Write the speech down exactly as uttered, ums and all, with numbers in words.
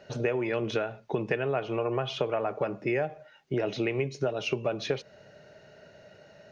deu i onze contenen les normes sobre la quantia i els límits de la subvenció estatal.